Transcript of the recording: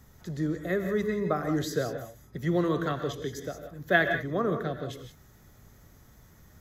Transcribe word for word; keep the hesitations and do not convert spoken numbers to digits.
to do everything by yourself if you want to accomplish big stuff. In fact, if you want to accomplish